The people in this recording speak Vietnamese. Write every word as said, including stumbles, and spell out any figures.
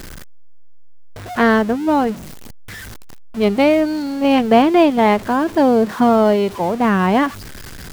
À đúng rồi. Những cái viên đá này là có từ thời cổ đại á.